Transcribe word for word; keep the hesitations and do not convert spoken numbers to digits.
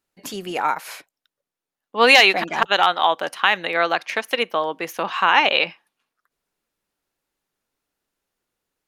T V off. Well, yeah, you can't have it on all the time. That your electricity bill will be so high.